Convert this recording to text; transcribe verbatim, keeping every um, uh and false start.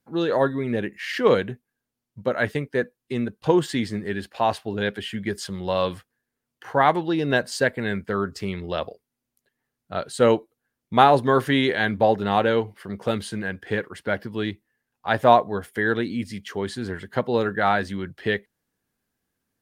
really arguing that it should, but I think that in the postseason, it is possible that F S U gets some love, probably in that second and third team level. Uh, so Miles Murphy and Baldonado from Clemson and Pitt, respectively, I thought were fairly easy choices. There's a couple other guys you would pick